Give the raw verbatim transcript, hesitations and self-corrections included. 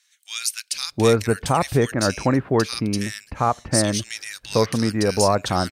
was the top pick in our twenty fourteen top ten social media blog content.